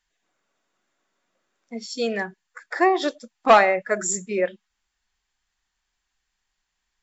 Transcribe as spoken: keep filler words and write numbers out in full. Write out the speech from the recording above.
афина какая же тупая как сбер